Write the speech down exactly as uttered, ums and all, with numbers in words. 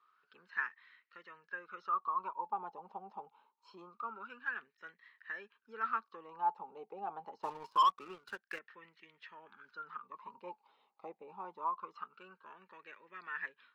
檢查。佢仲對佢所講嘅奧巴馬總統同前國務卿克林頓喺伊拉克、敘利亞同利比亞問題上面所表現出嘅判斷錯誤進行咗抨擊。佢避開咗佢曾經講過嘅奧巴馬係